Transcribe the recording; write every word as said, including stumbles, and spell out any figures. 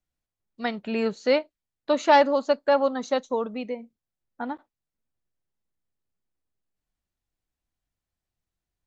Mentally उससे, तो शायद हो सकता है वो नशा छोड़ भी दे, है ना।